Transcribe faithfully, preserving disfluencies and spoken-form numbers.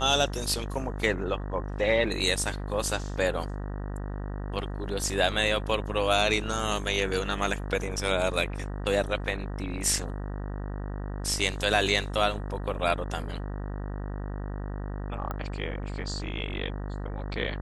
llamado la atención como que los cócteles y esas cosas, pero por curiosidad me dio por probar y no me llevé una mala experiencia, la verdad que estoy arrepentidísimo. Siento el aliento algo un poco raro también. No, es que, es que sí, es como que